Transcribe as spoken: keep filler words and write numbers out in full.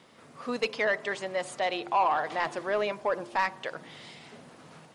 who the characters in this study are, and that's a really important factor.